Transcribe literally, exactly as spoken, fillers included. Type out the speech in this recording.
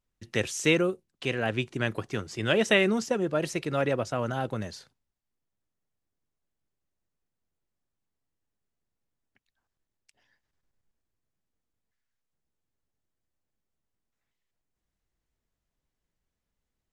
el tercero que era la víctima en cuestión. Si no hay esa denuncia, me parece que no habría pasado nada con eso.